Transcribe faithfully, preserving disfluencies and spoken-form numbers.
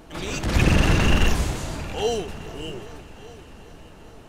Me? Oh, oh.